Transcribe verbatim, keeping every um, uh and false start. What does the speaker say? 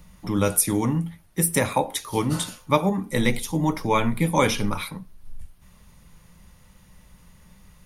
Modulation ist der Hauptgrund, warum Elektromotoren Geräusche machen.